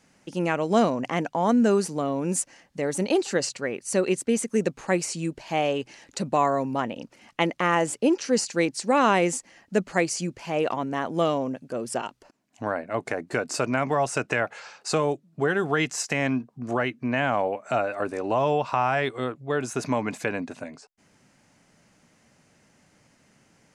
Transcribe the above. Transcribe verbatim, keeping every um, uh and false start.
taking out a loan. And on those loans, there's an interest rate. So it's basically the price you pay to borrow money. And as interest rates rise, the price you pay on that loan goes up. Right. Okay, good. So now we're all set there. So where do rates stand right now? Uh, are they low, high? Or where does this moment fit into things?